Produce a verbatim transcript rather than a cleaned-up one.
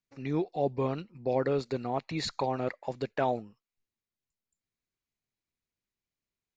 New Auburn borders the northeast corner of the town.